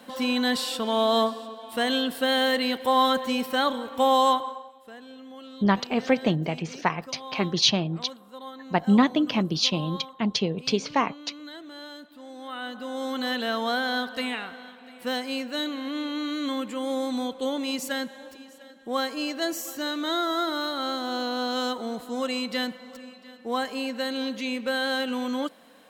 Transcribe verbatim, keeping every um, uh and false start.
Not everything that is fact can be changed, but nothing can be changed until it is fact. فإذا النجوم طمست وإذا السماء فرجت وإذا الجبال نسفت